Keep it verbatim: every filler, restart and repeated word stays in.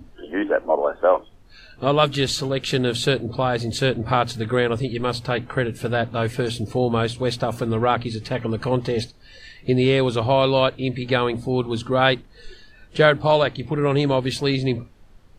to use that model ourselves. I loved your selection of certain players in certain parts of the ground. I think you must take credit for that, though, first and foremost. Westhoff and the ruck, his attack on the contest in the air was a highlight. Impey going forward was great. Jared Polak, you put it on him, obviously. He's an